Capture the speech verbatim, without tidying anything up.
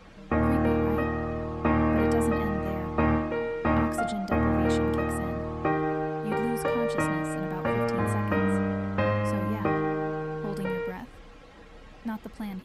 Creepy, right? But it doesn't end there. Oxygen deprivation kicks in. You'd lose consciousness in about fifteen seconds. So yeah, holding your breath. Not the plan.